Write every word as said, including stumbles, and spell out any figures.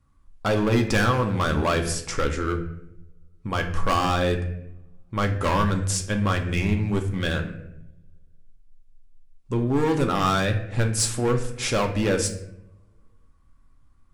I lay down my life's treasure, my pride, my garments, and my name with men. The world and I henceforth shall be as